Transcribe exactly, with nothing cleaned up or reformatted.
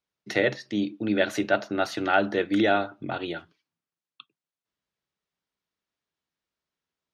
Die Universidad Nacional de Villa María.